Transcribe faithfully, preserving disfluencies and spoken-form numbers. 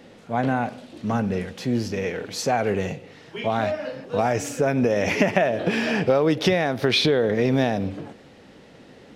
Why not Monday or Tuesday or Saturday? We why can. Why Sunday? Well, we can for sure. Amen.